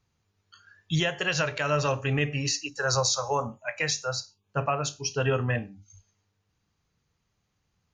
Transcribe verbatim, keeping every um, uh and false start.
Hi ha tres arcades al primer pis i tres al segon, aquestes tapades posteriorment.